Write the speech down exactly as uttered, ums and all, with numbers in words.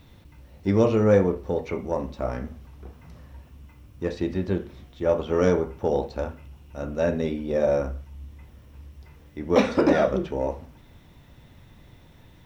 He was a railway porter at one time. Yes, he did a job as a railway porter, and then he uh, he worked in the abattoir.